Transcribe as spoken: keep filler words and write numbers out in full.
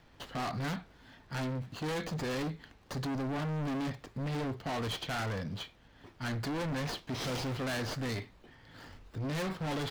partner. I'm here today to do the one minute nail polish challenge. I'm doing this because of Leslie. The nail polish